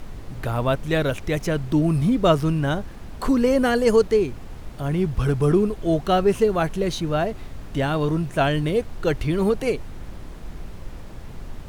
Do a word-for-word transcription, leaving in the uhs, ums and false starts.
गावातल्या रस्त्याच्या दोन्ही बाजूंना खुले नाले होते आणि भडभडून ओकावेसे वाटल्याशिवाय त्यावरून चालणे कठीण होते.